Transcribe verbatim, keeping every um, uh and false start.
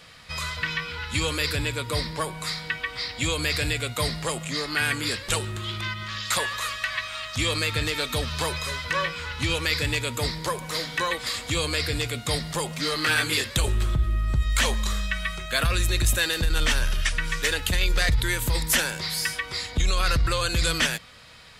You'll make a nigga go broke. You'll make a nigga go broke. You remind me of dope, coke. You'll make a nigga go broke. You'll make a nigga go broke. You'll make a nigga go broke. You remind me of dope, coke. Got all these niggas standing in the line. They done came back three or four times. You know how to blow a nigga mind.